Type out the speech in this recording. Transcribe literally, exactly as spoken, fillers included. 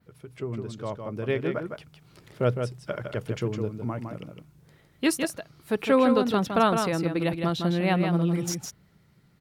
förtroendeskapande regelverk för att, för att öka förtroendet på marknaden. Just det. Just det. Förtroende och transparens är ändå begrepp man känner igen när man har